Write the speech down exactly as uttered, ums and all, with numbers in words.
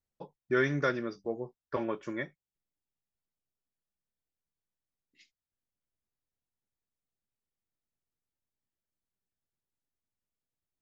여행 다니면서 먹었던 것 중에?